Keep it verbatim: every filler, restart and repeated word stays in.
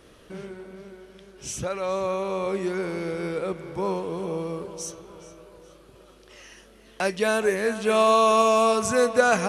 سرای عباس اگر اجازه دهد